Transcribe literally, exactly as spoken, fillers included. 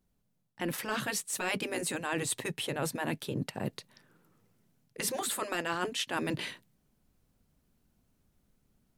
Ein flaches, zweidimensionales Püppchen aus meiner Kindheit. Es muss von meiner Hand stammen.